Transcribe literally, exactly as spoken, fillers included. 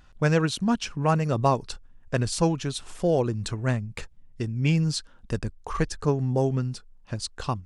When there is much running about and the soldiers fall into rank, it means that the critical moment has come.